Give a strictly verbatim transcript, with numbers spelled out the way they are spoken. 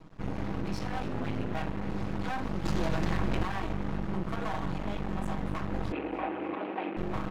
ไม่ใช่หมายถึงแบบถ้าคุณเคลียร์ปัญหาไม่ได้คุณก็รอให้ได้ทั้งสองฝั่งคิดก่อนแล้วก็ไปดีกว่า